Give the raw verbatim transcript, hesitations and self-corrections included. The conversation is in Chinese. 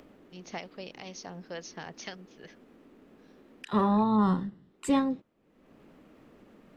你才会爱上喝茶这样子。哦，这样